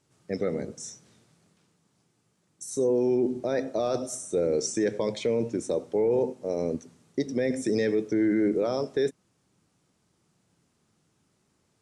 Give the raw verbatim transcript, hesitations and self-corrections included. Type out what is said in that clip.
implements. So I add the C A function to Sapporo, and it makes enable to run test.